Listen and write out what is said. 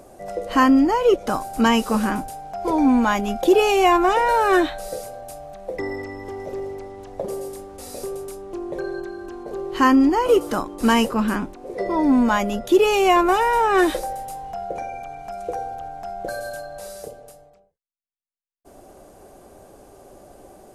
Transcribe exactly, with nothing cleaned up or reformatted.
はんなりと舞妓はん、ほんまにきれいやわ。はんなりと舞妓はん、ほんまにきれいやわ。